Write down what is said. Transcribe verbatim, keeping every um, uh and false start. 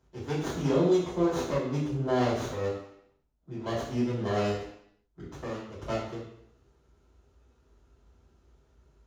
If it's the only course that we can master, we must even mind return the captain.